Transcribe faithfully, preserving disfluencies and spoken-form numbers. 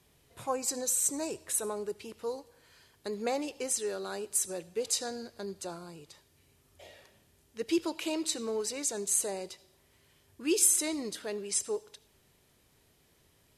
poisonous snakes among the people, and many Israelites were bitten and died. The people came to Moses and said, "We sinned when we spoke